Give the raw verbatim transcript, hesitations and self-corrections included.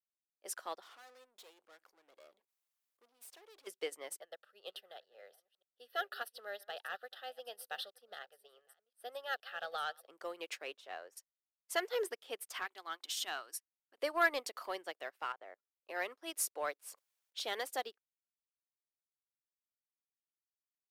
is called Harlan J. Burke Limited. When he started his business in the pre-internet years, he found customers by advertising in specialty magazines, sending out catalogs, and going to trade shows. Sometimes the kids tagged along to shows, but they weren't into coins like their father. Aaron played sports, Shanna studied